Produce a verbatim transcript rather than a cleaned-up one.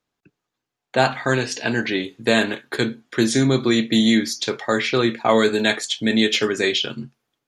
That harnessed energy, then, could presumably be used to partially power the next miniaturization.